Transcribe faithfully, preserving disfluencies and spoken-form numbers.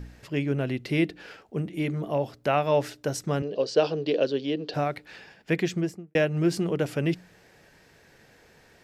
Regionalität und eben auch darauf, dass man aus Sachen, die also jeden Tag weggeschmissen werden müssen oder vernichtet